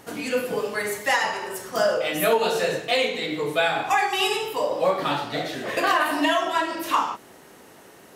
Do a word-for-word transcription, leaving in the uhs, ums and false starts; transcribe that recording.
beautiful and wears fabulous clothes. And no one says anything profound. Or meaningful. Or contradictory. Because no one talks.